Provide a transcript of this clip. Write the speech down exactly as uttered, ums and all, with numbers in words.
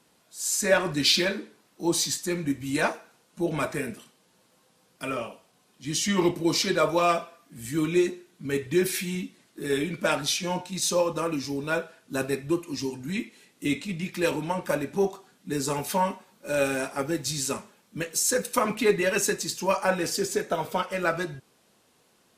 sert d'échelle au système de B I A pour m'atteindre. Alors, je suis reproché d'avoir violé mes deux filles, euh, une parution qui sort dans le journal L'Anecdote aujourd'hui et qui dit clairement qu'à l'époque, les enfants euh, avaient dix ans. Mais cette femme qui est derrière cette histoire a laissé cet enfant, elle avait